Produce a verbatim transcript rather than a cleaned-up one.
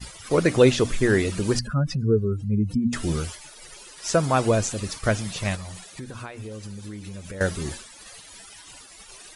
Before the glacial period, the Wisconsin River made a detour some mile west of its present channel through the high hills in the region of Baraboo.